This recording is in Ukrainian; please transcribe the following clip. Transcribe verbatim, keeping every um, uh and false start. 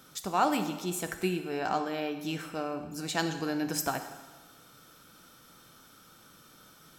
Коштували якісь активи, але їх, звичайно ж, буде недостатньо.